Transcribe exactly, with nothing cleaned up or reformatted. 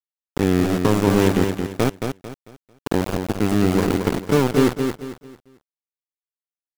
Bandırmaya geçmişler. Uzun yıllar.